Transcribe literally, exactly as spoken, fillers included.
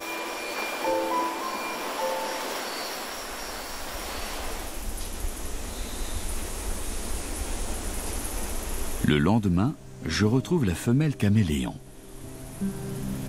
Le lendemain, je retrouve la femelle caméléon.